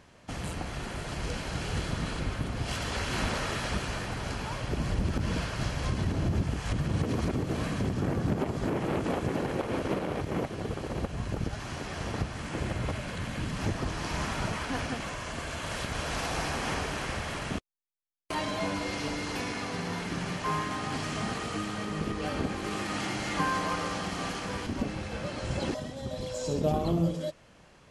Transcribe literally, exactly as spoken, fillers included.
So down.